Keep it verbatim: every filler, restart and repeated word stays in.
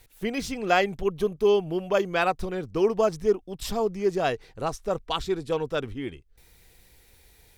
Finishing line পর্যন্ত মুম্বই ম্যারাথনের দৌড়বাজদের উৎসাহ দিয়ে যায় রাস্তার পাশের জনতার ভিড়।